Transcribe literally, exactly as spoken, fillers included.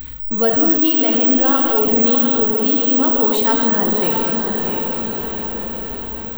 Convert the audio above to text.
वधू ही लेहंगा, ओढणी, कुर्ती किंवा पोशाख घालते.